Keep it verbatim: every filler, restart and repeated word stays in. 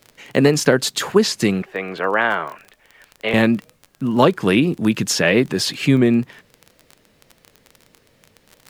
and then starts twisting things around. And likely, we could say, this human